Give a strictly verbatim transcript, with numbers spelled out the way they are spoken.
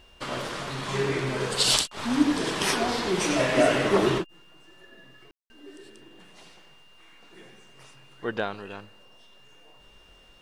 We're done, we're done.